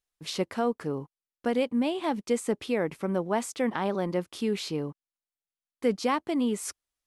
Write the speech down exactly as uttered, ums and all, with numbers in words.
Shikoku, but it may have disappeared from the western island of Kyushu. The Japanese